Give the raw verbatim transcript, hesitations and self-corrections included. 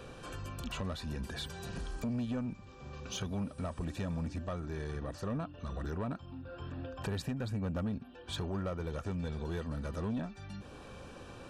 son las siguientes. Un millón, según la Policía Municipal de Barcelona, la Guardia Urbana, trescientos cincuenta mil, según la Delegación del Gobierno en Cataluña,